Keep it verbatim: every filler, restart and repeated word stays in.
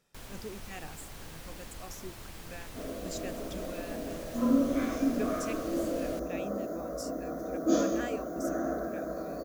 na tu i teraz wobec osób, które doświadczyły, które uciekły z Ukrainy bądź które pomagają osobom, które